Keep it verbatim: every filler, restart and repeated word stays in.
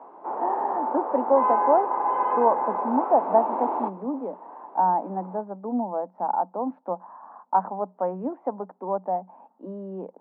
Тут прикол такой, что почему-то даже такие люди а, иногда задумываются о том, что ах, вот появился бы кто-то, и